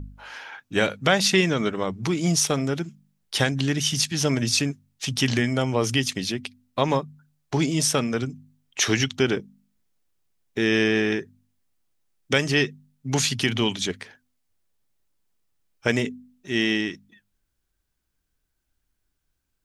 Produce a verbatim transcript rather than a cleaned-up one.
Ya ben şeye inanıyorum abi. Bu insanların kendileri hiçbir zaman için fikirlerinden vazgeçmeyecek. Ama bu insanların çocukları eee, bence bu fikirde olacak. Hani eee,